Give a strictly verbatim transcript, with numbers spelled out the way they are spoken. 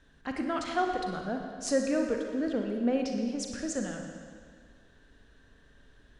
I could not help it, mother. Sir Gilbert literally made me his prisoner.